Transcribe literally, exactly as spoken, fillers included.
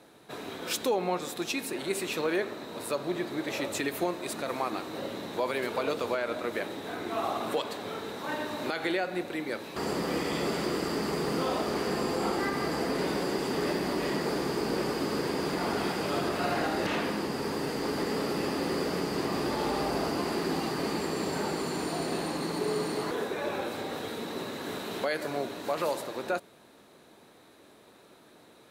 Что может случиться, если человек забудет вытащить телефон из кармана во время полета в аэротрубе? Вот, наглядный пример. Поэтому, пожалуйста, вытаскивайте.